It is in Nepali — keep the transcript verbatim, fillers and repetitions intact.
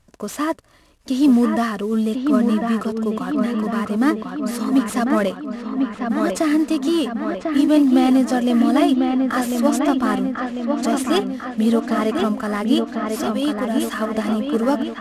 को साथ केही मुद्दाहरू उल्लेख गर्ने विगतको घटनाको बारेमा समीक्षा पढे। म चाहन्थे कि इभेन्ट म्यानेजरले मलाई आश्वस्त पारुन्, जसले मेरो कार्यक्रमका लागि सबै कुरा सावधानीपूर्वक